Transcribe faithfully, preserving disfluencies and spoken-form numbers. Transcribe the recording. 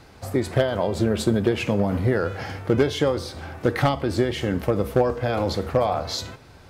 These panels, and there's an additional one here, but this shows the composition for the four panels across.